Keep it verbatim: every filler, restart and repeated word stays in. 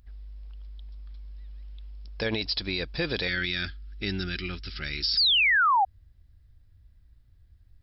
There needs to be a pivot area in the middle of the phrase.